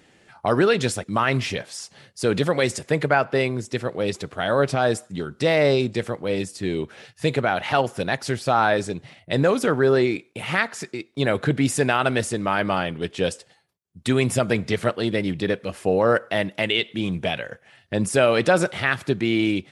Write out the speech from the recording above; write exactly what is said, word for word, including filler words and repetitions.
are really just like mind shifts. So different ways to think about things, different ways to prioritize your day, different ways to think about health and exercise. And, and those are really hacks, you know, could be synonymous in my mind with just doing something differently than you did it before and, and it being better. And so it doesn't have to be